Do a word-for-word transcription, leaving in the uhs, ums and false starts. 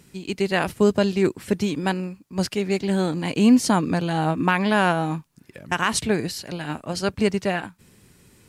i, i det der fodboldliv, fordi man måske i virkeligheden er ensom, eller mangler, er restløs, eller, og så bliver de der